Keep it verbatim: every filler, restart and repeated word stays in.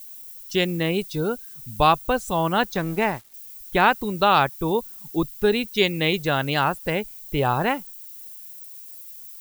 चेन्नई च बापस औना चंगा ऐ। क्या तुं'दा ऑटो उत्तरी चेन्नई जाने आस्तै त्यार ऐ?